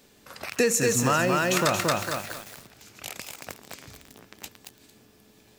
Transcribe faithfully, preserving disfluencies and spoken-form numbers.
This is my truck.